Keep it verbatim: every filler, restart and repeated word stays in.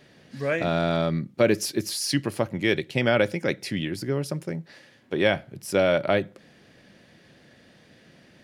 Right. Um, but it's it's super fucking good. It came out I think like two years ago or something. But yeah, it's uh, I.